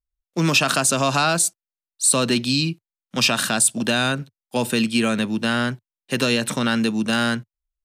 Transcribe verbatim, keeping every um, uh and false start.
اون مشخصه ها هست: سادگی، مشخص بودن، غافلگیرانه بودن، هدایت کننده بودن،